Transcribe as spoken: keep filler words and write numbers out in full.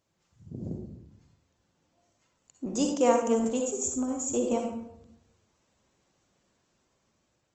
дикий ангел тридцать седьмая серия